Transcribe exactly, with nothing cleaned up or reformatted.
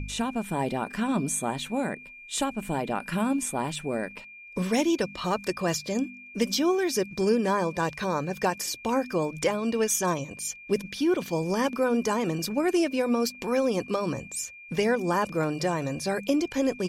Shopify.com slash work. Shopify.com slash work. Ready to pop the question? The jewelers at Blue Nile dot com have got sparkle down to a science with beautiful lab-grown diamonds worthy of your most brilliant moments. Their lab-grown diamonds are independently